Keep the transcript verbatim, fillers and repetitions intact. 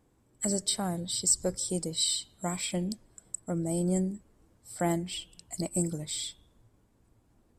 As a child she spoke Yiddish, Russian, Romanian, French and English.